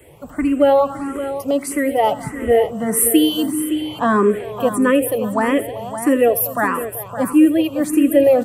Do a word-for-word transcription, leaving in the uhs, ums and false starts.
pretty well to make sure that the, the seed um, gets nice and wet so that it'll sprout. If you leave your seeds in there